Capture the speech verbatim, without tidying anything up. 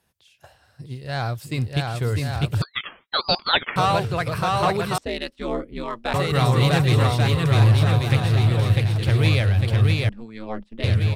Yeah, I've seen yeah, pictures. I've seen pictures. How, like, like, how, how would you say that your your background, your career, and career, who you are today?